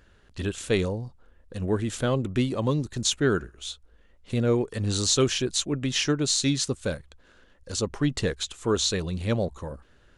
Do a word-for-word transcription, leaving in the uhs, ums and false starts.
Did it fail, and were he found to be among the conspirators, Hanno and his associates would be sure to seize the fact as a pretext for assailing Hamilcar.